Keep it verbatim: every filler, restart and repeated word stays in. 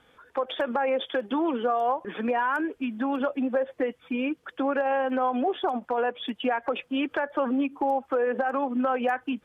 Potrzeba jeszcze dużo zmian i dużo inwestycji, które no, muszą polepszyć jakość i pracowników zarówno jak i